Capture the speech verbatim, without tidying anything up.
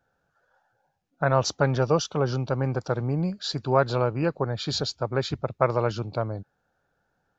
En els penjadors que l'Ajuntament determini situats a la via quan així s'estableixi per part de l'Ajuntament.